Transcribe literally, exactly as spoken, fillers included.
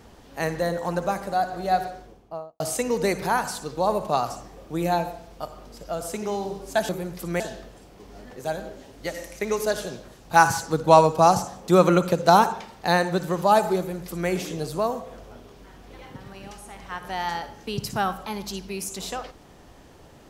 And then on the back of that, we have a, a single day pass with Guava Pass. We have a, a single session of information. Is that it? Yeah, single session pass with Guava Pass. Do have a look at that. And with Revive, we have information as well. And we also have a B twelve energy booster shot.